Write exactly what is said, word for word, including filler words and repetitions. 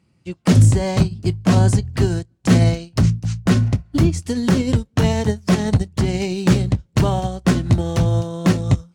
You could say it was a good day, at least a little better than the day in Baltimore.